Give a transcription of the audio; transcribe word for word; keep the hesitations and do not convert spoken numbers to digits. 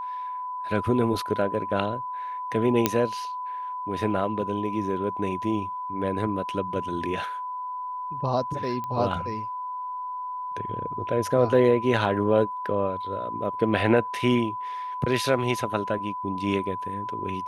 रघु ने मुस्कुराकर कहा, कभी नहीं सर, मुझे नाम बदलने की जरूरत नहीं थी, मैंने मतलब बदल दिया। बहुत सही, बहुत वाह। सही। देखो, मतलब इसका मतलब वाह। यह है कि हार्डवर्क और अ, आपके मेहनत ही, परिश्रम ही सफलता की कुंजी है कहते हैं, तो वही